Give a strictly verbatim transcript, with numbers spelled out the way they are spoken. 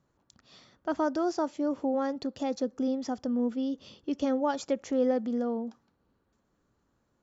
But for those of you who want to catch a glimpse of the movie, you can watch the trailer below.